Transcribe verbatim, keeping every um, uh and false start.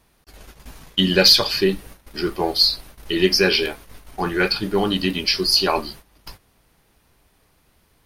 Il l'a surfée, je pense, et l'exagère, en lui attribuant l'idée d'une chose si hardie.